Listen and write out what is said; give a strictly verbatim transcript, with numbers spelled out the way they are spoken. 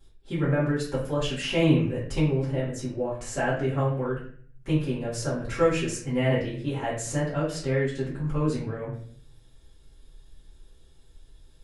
He remembers the flush of shame that tingled him as he walked sadly homeward, thinking of some atrocious inanity he had sent upstairs to the composing room.